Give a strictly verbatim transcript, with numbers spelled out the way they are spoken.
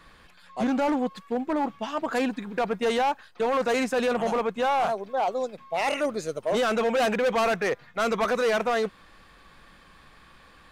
இருந்தாலும் ஒரு பொம்பளை ஒரு பாப்ப கையில தூக்கி விட்டா பத்தியா எவ்வளவு தைரியசாலியான பொம்பளை பத்தியா உண்மை அது கொஞ்சம் பாராட்ட விட்டு சேர்த்த நீ அந்த பொம்பளை அங்கிட்டு போய் பாராட்டு நான் அந்த பக்கத்துல இடத்த வாங்கி